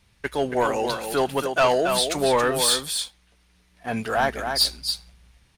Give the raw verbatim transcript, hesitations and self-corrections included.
world filled with elves, dwarves, and dragons.